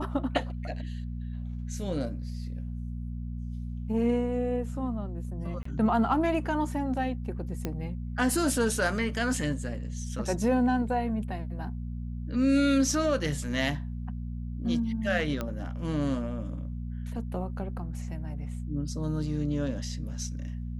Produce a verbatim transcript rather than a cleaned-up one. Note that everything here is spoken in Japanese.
そうなんですよ。へえ、そうなんですね。でもあのアメリカの洗剤っていうことですよね。あ、そうそうそう、アメリカの洗剤です。そうそう、なんか柔軟剤みたいな。うーん、そうですね。に近いような。うん。ちょっとわかるかもしれないです。うん、そういう匂いがしますね。